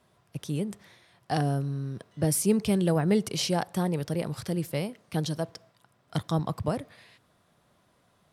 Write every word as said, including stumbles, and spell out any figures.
أكيد. بس يمكن لو عملت أشياء تانية بطريقة مختلفة كان جذبت أرقام أكبر.